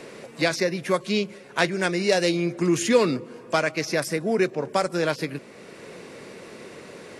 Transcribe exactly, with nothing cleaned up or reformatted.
Ya se ha dicho aquí, hay una medida de inclusión para que se asegure por parte de la Secretaría